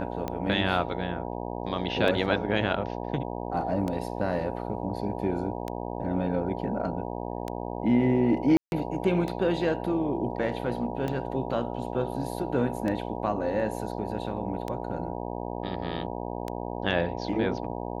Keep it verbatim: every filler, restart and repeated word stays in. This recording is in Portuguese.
Ganhava, ganhava. Uma micharia, mas ganhava. Ai, mas pra época, com certeza, era melhor do que nada. E, e, e tem muito projeto, o P E T faz muito projeto voltado pros próprios estudantes, né? Tipo, palestras, coisas eu achava muito bacana. Uhum. É, isso e, mesmo.